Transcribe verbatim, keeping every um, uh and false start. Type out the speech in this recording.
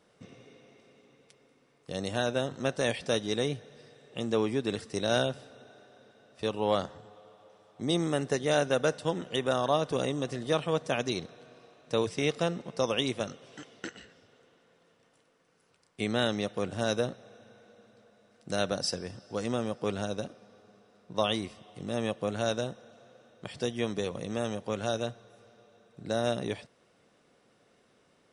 يعني هذا متى يحتاج إليه؟ عند وجود الاختلاف في الرواة ممن تجاذبتهم عبارات أئمة الجرح والتعديل توثيقا وتضعيفا. إمام يقول هذا لا بأس به، وإمام يقول هذا ضعيف، إمام يقول هذا محتج به، وإمام يقول هذا لا يحتج.